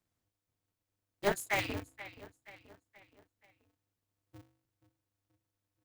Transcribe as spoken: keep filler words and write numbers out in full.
Eu sei, eu sei, eu sei, eu sei, eu sei.